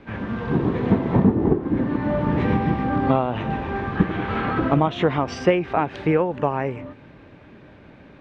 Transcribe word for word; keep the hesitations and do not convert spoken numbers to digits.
Uh, I'm not sure how safe I feel by